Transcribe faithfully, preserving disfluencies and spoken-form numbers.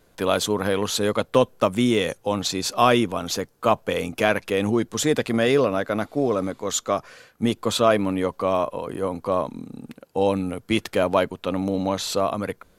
ammattilaisurheilussa, joka totta vie, on siis aivan se kapein, kärkein huippu. Siitäkin me illan aikana kuulemme, koska Mikko Simon, joka, jonka on pitkään vaikuttanut muun muassa Amerik-